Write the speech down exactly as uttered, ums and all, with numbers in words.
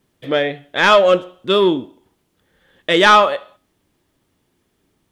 man. I don't, dude. And y'all,